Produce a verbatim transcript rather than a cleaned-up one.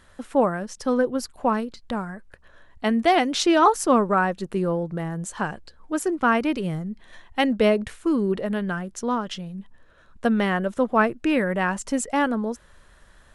the forest till it was quite dark, and then she also arrived at the old man's hut, was invited in, and begged food and a night's lodging. The man of the white beard asked his animals